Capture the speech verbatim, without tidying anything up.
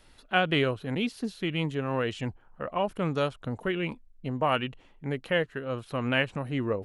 ideals in each succeeding generation are often thus concretely embodied in the character of some national hero.